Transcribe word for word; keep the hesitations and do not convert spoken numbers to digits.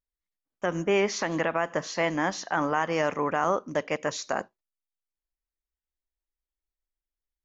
També s'han gravat escenes en l'àrea rural d'aquest estat.